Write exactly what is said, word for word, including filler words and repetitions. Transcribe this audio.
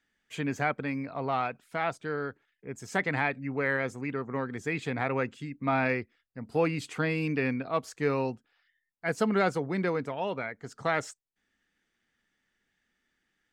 is happening a lot faster. It's a second hat you wear as a leader of an organization. How do I keep my employees trained and upskilled? As someone who has a window into all that, because class